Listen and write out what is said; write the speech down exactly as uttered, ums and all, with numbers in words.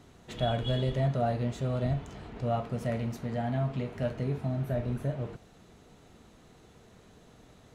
Start कर लेते हैं। तो आइकन शो हो रहे हैं, तो आपको सेटिंग्स पे जाना है और क्लिक करते ही फ़ोन सेटिंग्स है ओके।